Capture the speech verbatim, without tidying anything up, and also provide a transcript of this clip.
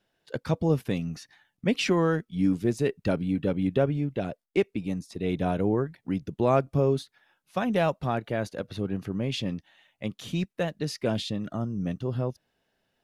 a couple of things. Make sure you visit w w w dot it begins today dot org, read the blog post, find out podcast episode information, and keep that discussion on mental health